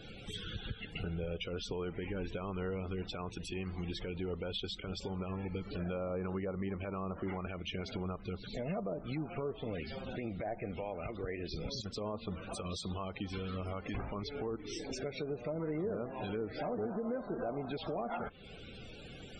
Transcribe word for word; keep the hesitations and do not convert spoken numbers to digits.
and uh, try to slow their big guys down. They're uh, they're a talented team. We just got to do our best, just kind of slow them down a little bit. And uh, you know, we got to meet them head on if we want to have a chance to win up there. And how about you personally being back involved? How great is this? It's awesome. It's awesome. Hockey's a hockey's a fun sport, especially this time of the year. Yeah, it is. How did you miss it? I mean, just watching.